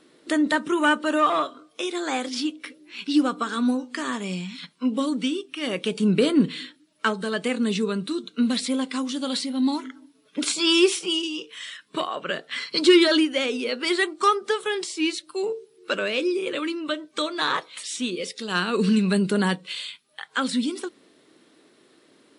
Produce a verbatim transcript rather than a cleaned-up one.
Intentar provar, però era al·lèrgic i ho va pagar molt car, eh? Vol dir que aquest invent, el de l'eterna joventut, va ser la causa de la seva mort? Sí, sí, pobre. Jo ja li deia, vés en compte, Francisco. Però ell era un inventor nat. Sí, és clar, un inventor nat. Els oients del